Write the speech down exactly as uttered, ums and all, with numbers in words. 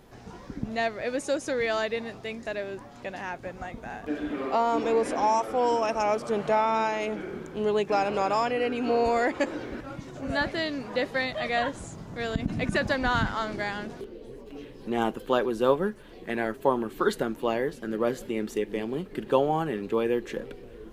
Never. It was so surreal. I didn't think that it was gonna happen like that. Um, it was awful. I thought I was gonna die. I'm really glad I'm not on it anymore. Nothing different, I guess, really, except I'm not on ground. Now that the flight was over, and our former first-time flyers and the rest of the M C A family could go on and enjoy their trip.